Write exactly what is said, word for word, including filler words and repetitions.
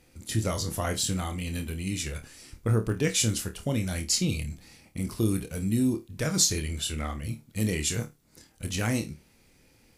two thousand five tsunami in Indonesia, but her predictions for twenty nineteen include a new devastating tsunami in Asia, a giant